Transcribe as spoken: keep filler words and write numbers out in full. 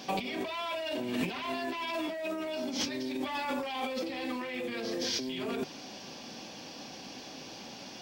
He bought it, ninety-nine murderers and sixty-five robbers, ten rapists. You're